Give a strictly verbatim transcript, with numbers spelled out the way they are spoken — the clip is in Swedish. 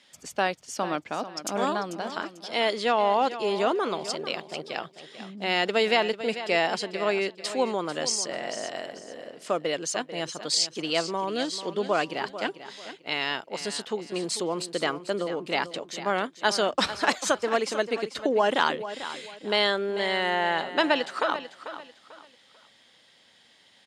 Starkt sommarprat. Har du landat? Tack. Eh, ja, gör man någonsin det, tänker jag. Eh, det var ju väldigt mycket, alltså det var ju två månaders eh, förberedelse när jag satt och skrev manus och då bara grät jag. Eh, och sen så tog min son studenten, då grät jag också bara. Alltså, så att det var liksom väldigt mycket tårar. Men, eh, men väldigt skönt.